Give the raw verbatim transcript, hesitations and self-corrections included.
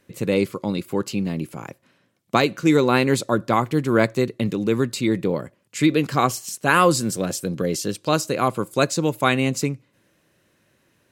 today for only fourteen ninety-five. Bite Clear aligners are doctor-directed and delivered to your door. Treatment costs thousands less than braces, plus they offer flexible financing.